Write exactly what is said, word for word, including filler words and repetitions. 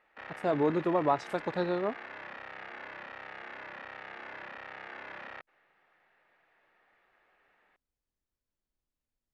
আচ্ছা বন্ধু, তোমার বাসাটা কোথায় যেন?